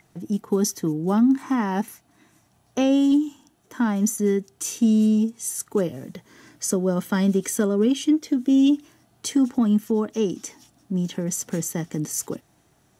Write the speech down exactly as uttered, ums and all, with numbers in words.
equals to one half a times t squared. So we'll find the acceleration to be two point four eight meters per second squared.